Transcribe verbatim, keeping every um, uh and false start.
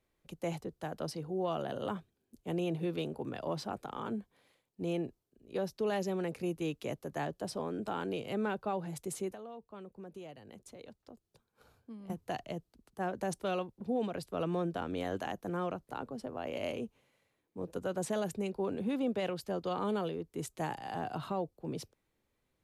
tehty tämä tosi huolella ja niin hyvin kuin me osataan, niin jos tulee semmoinen kritiikki, että täyttä sontaa, niin en mä kauheasti siitä loukkaannut, kun mä tiedän, että se ei ole totta. Mm. Että, että tästä voi olla, huumorista voi olla montaa mieltä, että naurattaako se vai ei. Mutta tota sellaista niin kuin hyvin perusteltua analyyttistä äh, haukkumis